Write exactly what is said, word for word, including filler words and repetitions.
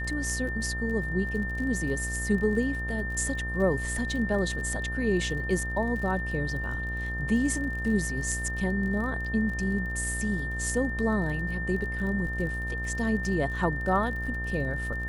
to a certain school of weak enthusiasts who believe that such growth, such embellishment, such creation is all God cares about. These enthusiasts cannot indeed see. So blind have they become with their fixed idea how God could care for